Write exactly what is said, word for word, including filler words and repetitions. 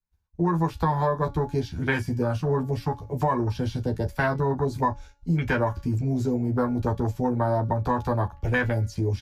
Orvostanhallgatók és rezidens orvosok valós eseteket feldolgozva interaktív múzeumi bemutató formájában tartanak prevenciós